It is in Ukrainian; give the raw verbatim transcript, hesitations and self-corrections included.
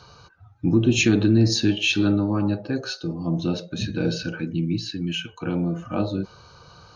Будучи одиницею членування тексту, абзац посідає середнє місце між окремою фразою та іншою.